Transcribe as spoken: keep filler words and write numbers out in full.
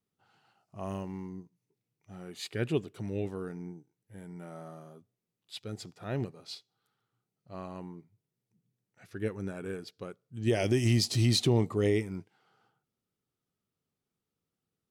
um, uh, scheduled to come over and and uh, spend some time with us. Um, I forget when that is, but yeah, the, he's he's doing great, and